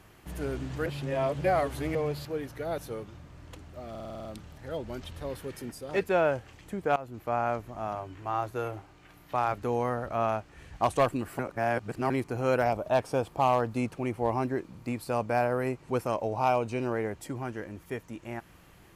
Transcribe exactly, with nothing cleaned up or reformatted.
To British now. Now Zingo is what he's got. So, uh, Harold, why don't you tell us what's inside? It's a two thousand five um, Mazda five door. Uh, I'll start from the front. Underneath the hood, I have an Excess Power D twenty-four hundred deep cell battery with an Ohio generator, two hundred fifty amp.